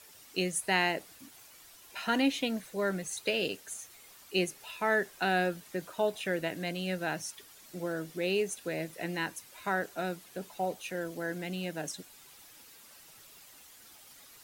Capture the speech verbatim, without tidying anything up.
is that punishing for mistakes is part of the culture that many of us were raised with, and that's part of the culture where many of us